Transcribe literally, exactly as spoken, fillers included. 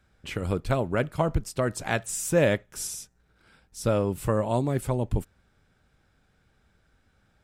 your hotel. Red carpet starts at six. So for all my fellow performers,